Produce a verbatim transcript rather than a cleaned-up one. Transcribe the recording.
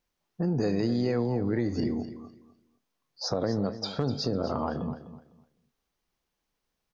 Anda ad iyi-yawi ubrid-iw, ṣṣrin ṭṭfen-tt iderɣalen.